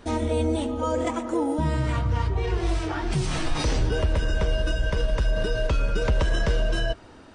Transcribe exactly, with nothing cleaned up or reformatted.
Rene ora kuat.